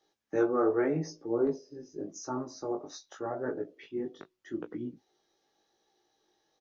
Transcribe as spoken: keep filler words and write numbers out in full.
There were raised voices and some sort of struggle appeared to be